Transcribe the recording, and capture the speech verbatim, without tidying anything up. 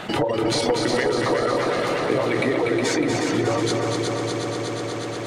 Part of the smoke is made of crowd. They only get what they see, you know what I'm saying?